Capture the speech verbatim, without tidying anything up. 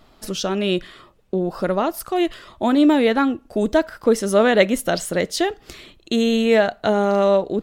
slušaniji u Hrvatskoj, oni imaju jedan kutak koji se zove Registar sreće i uh, u